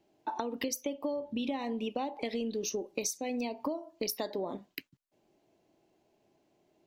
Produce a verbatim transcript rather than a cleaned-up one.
aurkezteko bira handi bat egin duzu Espainiako estatuan.